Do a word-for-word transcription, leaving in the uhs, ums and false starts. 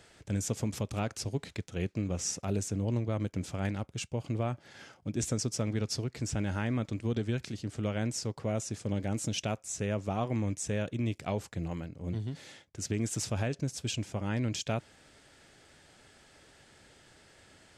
Dann ist er vom Vertrag zurückgetreten, was alles in Ordnung war, mit dem Verein abgesprochen war und ist dann sozusagen wieder zurück in seine Heimat und wurde wirklich in Florenz so quasi von der ganzen Stadt sehr warm und sehr innig aufgenommen. Und mhm. deswegen ist das Verhältnis zwischen Verein und Stadt